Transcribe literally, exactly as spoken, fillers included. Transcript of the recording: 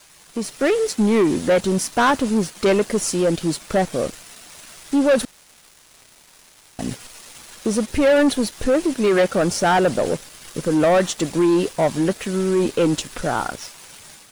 His friends knew that in spite of his delicacy and his prattle, he was his appearance was perfectly reconcilable with a large degree of literary enterprise.